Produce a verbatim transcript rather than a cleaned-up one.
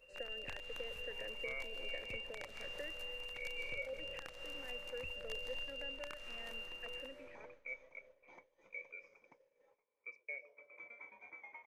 strong advocate for gun safety and gun control in Hartford. I'll be casting my first vote this November, and I couldn't be happier.